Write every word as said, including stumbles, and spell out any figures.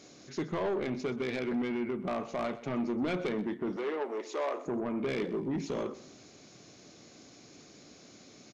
Mexico and said they had emitted about five tons of methane because they only saw it for one day, but we saw it